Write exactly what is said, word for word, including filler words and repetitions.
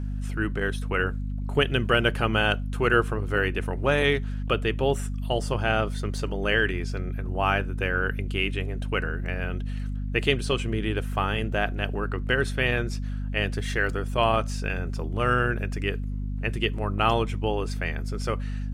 through Bear's Twitter. Quentin and Brenda come at Twitter from a very different way, but they both also have some similarities in, in why that they're engaging in Twitter. And they came to social media to find that network of Bears fans and to share their thoughts and to learn and to get and to get more knowledgeable as fans. And so